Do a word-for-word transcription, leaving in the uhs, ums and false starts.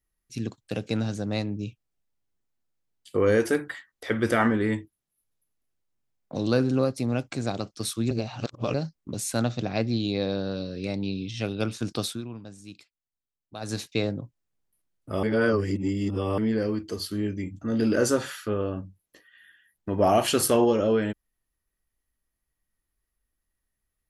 اللي كنت راكنها زمان دي. هواياتك تحب تعمل ايه؟ والله دلوقتي مركز على التصوير زي حاجة، بس أنا في العادي آه، يعني شغال في التصوير والمزيكا، بعزف بيانو. اه أوي دي ده جميل أوي التصوير دي. أنا للأسف آه، ما بعرفش أصور أوي يعني.